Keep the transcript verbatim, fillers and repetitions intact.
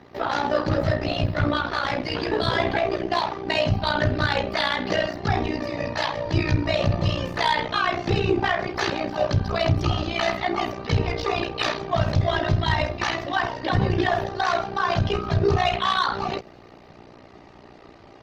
Father was a bee from a hive. Do you mind? Can you not make fun of my dad? Cause when you do that, you make me sad. I've been married to you for twenty years, and this bigotry, it was one of my fears. Why can't you just love my kids for who they are?